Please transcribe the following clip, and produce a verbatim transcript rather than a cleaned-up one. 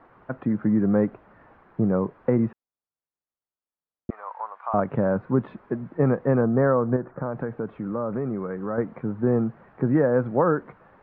have to for you to make, you know, eighty, you know, on a podcast, which in a, in a narrow niche context that you love anyway, right? Because then, because yeah, it's work,